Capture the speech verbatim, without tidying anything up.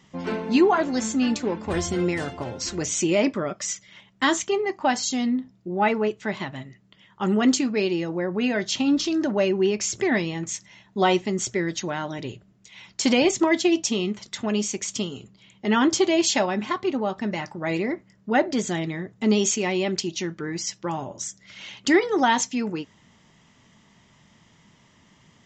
You are listening to A Course in Miracles with C A. Brooks, asking the question, why wait for heaven? On One Two Radio, where we are changing the way we experience life and spirituality. Today is March eighteenth, twenty sixteen, and on today's show, I'm happy to welcome back writer, web designer, and A C I M teacher Bruce Rawls. During the last few weeks,